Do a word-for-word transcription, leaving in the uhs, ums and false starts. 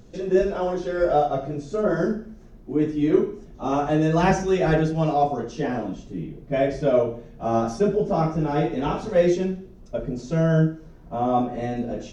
Then I want to share a, a concern with you. Uh, and then lastly, I just want to offer a challenge to you. Okay, so uh, simple talk tonight, an observation, a concern, um, and a challenge.